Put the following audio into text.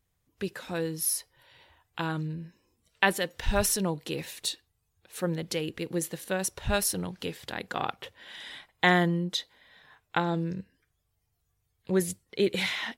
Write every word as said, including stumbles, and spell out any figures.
because um, as a personal gift from the deep, it was the first personal gift I got, and um, was it